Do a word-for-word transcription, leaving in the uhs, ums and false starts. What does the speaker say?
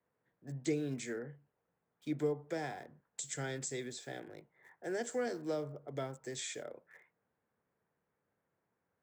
the danger. He broke bad to try and save his family. And that's what I love about this show.